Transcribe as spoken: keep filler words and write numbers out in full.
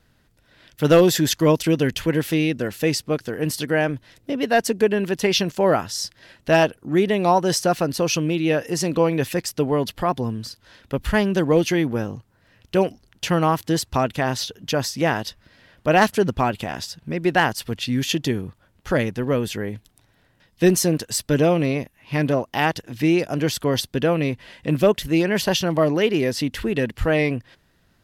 For those who scroll through their Twitter feed, their Facebook, their Instagram, maybe that's a good invitation for us. That reading all this stuff on social media isn't going to fix the world's problems, but praying the rosary will. Don't turn off this podcast just yet, but after the podcast, maybe that's what you should do. Pray the rosary. Vincent Spadoni, handle at V underscore Spadoni, invoked the intercession of Our Lady as he tweeted, praying,